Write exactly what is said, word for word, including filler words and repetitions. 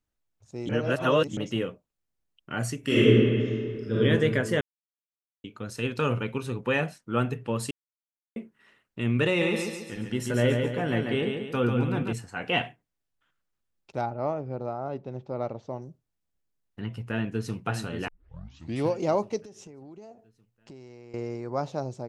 Sí, Me es, reemplaza es a re vos y mi difícil. tío. Así que lo primero que tienes que hacer es conseguir todos los recursos que puedas lo antes posible. En breves empieza la época en la que todo el mundo empieza a saquear. Claro, es verdad, ahí tenés toda la razón. Tenés que estar entonces un paso adelante. ¿Y vos, y a vos qué te asegura que vayas a